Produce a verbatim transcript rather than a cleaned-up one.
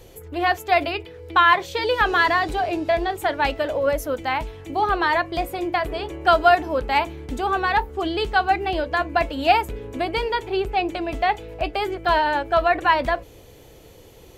we have studied partially हमारा जो internal cervical OS होता है वो हमारा प्लेसेंटा से कवर्ड होता है, जो हमारा फुल्ली कवर्ड नहीं होता, but yes with in the three centimetre it is covered by the